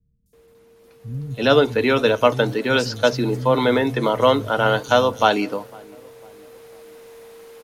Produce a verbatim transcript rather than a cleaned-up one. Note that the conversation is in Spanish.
El lado inferior de la parte anterior es casi uniformemente marrón anaranjado pálido.